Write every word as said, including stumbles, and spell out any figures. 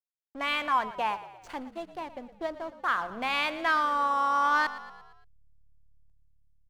แน่นอนแกฉันให้แกเป็นเพื่อนเจ้าสาวแน่นอน